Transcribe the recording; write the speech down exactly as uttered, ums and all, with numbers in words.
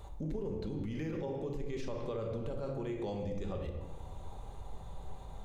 উপরন্তু বিলের অঙ্ক থেকে শতকরা দু টাকা করে কম দিতে হবে।